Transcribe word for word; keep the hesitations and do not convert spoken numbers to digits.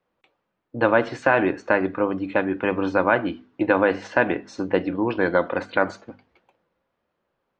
Давайте сами станем проводниками преобразований и давайте сами создадим нужное нам пространство.